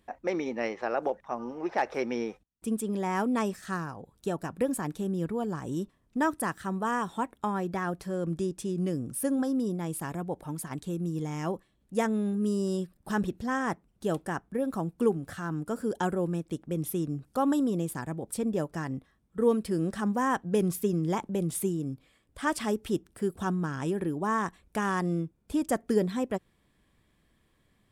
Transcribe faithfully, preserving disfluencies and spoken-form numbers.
ไม่มีในสารระบบของวิชาเคมีจริงๆแล้วในข่าวเกี่ยวกับเรื่องสารเคมีรั่วไหลนอกจากคำว่า Hot Oil Downterm ดี ที หนึ่ง ซึ่งไม่มีในสารระบบของสารเคมีแล้วยังมีความผิดพลาดเกี่ยวกับเรื่องของกลุ่มคำก็คือ Aromatic Benzene ก็ไม่มีในสารระบบเช่นเดียวกันรวมถึงคำว่าเบนซินและเบนซีนถ้าใช้ผิดคือความหมายหรือว่าการที่จะเตือนให้